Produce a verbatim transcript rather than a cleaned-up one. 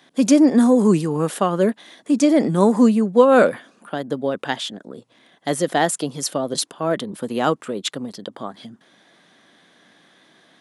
They didn't know who you were, Father. They didn't know who you were, cried the boy passionately, as if asking his father's pardon for the outrage committed upon him.